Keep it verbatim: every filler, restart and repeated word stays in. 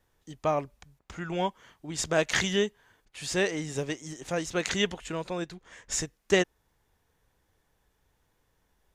il parle plus loin, où il se met à crier, tu sais, et ils avaient, il- enfin, il se met à crier pour que tu l'entendes et tout. C'est tellement